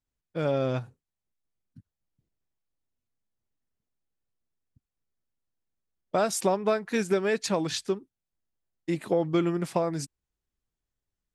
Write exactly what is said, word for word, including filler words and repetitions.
Ee, Ben Slam Dunk'ı izlemeye çalıştım. İlk on bölümünü falan izledim.